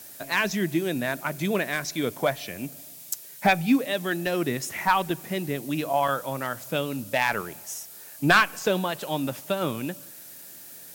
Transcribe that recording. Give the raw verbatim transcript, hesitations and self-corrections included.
As you're doing that, I do want to ask you a question. Have you ever noticed how dependent we are on our phone batteries? Not so much on the phone,